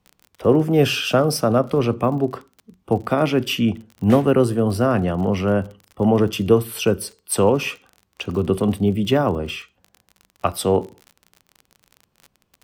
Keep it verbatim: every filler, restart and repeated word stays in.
To również szansa na to, że Pan Bóg pokaże Ci nowe rozwiązania, może pomoże Ci dostrzec coś, czego dotąd nie widziałeś, a co